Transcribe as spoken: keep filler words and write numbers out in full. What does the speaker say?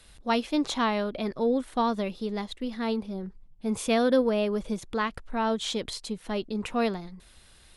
wife and child and old father he left behind him, and sailed away with his black-prowed ships to fight in Troyland.